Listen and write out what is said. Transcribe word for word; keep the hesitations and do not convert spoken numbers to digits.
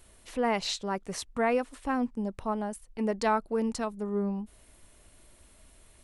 flashed like the spray of a fountain upon us in the dark winter of the room.